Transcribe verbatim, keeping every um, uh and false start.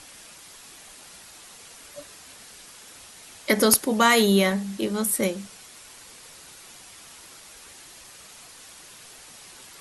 Eu torço pro Bahia. E você?